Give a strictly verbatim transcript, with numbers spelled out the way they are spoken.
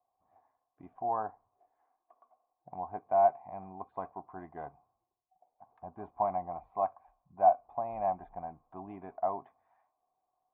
before, and we'll hit that, and it looks like we're pretty good. At this point, I'm going to select that plane. I'm just going to delete it out